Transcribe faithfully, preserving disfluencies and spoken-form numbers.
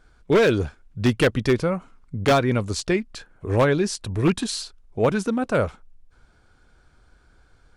Well, Decapitator, Guardian of the State, Royalist, Brutus, what is the matter?